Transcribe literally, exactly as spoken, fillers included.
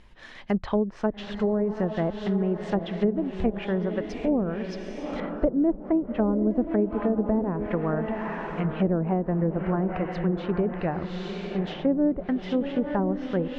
and told such stories of it and made such vivid pictures of its horrors that Miss Saint John was afraid to go to bed afterward, and hid her head under the blankets when she did go, and shivered until she fell asleep.